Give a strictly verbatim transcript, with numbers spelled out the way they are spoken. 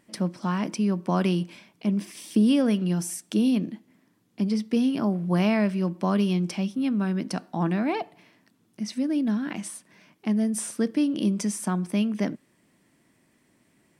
to apply it to your body and feeling your skin and just being aware of your body and taking a moment to honor it is really nice. And then slipping into something that